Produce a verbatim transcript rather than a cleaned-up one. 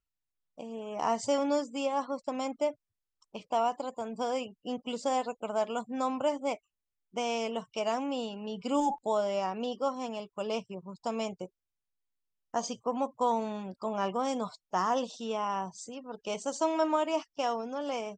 Eh, hace unos días justamente estaba tratando de incluso de recordar los nombres de, de los que eran mi, mi grupo de amigos en el colegio, justamente. Así como con, con algo de nostalgia, sí, porque esas son memorias que a uno le,